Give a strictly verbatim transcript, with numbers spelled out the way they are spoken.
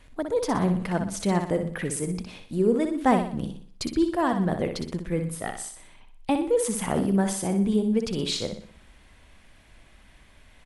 When the time comes to have them christened, you will invite me to be godmother to the princess, and this is how you must send the invitation.